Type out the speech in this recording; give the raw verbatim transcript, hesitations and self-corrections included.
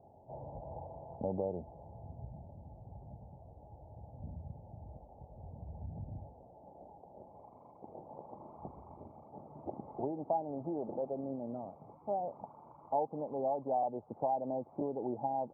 Nobody. We didn't find any here, but that doesn't mean they're not. Right. Ultimately, our job is to try to make sure that we have